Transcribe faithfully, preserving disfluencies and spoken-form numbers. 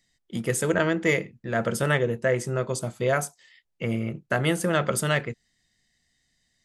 y que seguramente la persona que te está diciendo cosas feas eh, también sea una persona que